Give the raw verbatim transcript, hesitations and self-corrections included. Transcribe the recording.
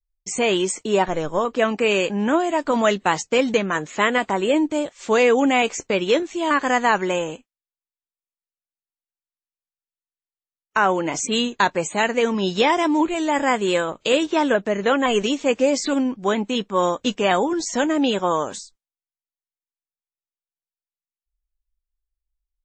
seis, y agregó que aunque no era como el pastel de manzana caliente, fue una experiencia agradable. Aún así, a pesar de humillar a Moore en la radio, ella lo perdona y dice que es un buen tipo, y que aún son amigos.